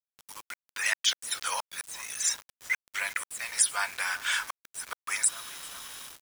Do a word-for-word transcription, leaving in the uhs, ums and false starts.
The entrance to the office is Reverend Hussein Sibanda of the Zimbabwean